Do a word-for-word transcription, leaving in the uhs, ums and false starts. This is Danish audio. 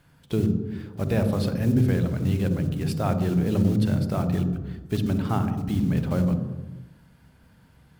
stød. Og derfor så anbefaler man ikke, at man giver starthjælp eller modtager starthjælp, hvis man har en bil med et højrør.